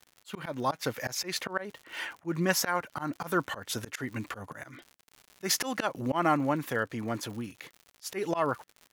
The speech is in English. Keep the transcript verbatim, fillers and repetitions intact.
who had lots of essays to write would miss out on other parts of the treatment program. They still got one-on-one therapy once a week. State law re-